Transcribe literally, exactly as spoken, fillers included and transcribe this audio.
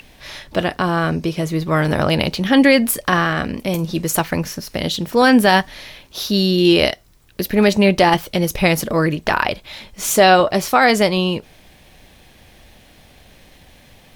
But um, because he was born in the early nineteen hundreds um, and he was suffering from Spanish influenza, he was pretty much near death and his parents had already died. So as far as any